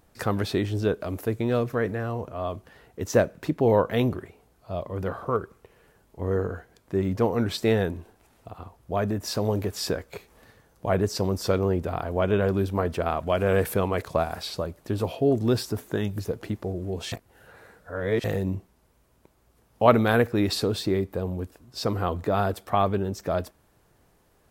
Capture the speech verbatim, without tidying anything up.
conversations that I'm thinking of right now, um, it's that people are angry uh, or they're hurt or they don't understand uh, why did someone get sick? Why did someone suddenly die? Why did I lose my job? Why did I fail my class? Like, there's a whole list of things that people will share, all right? And automatically associate them with somehow God's providence, God's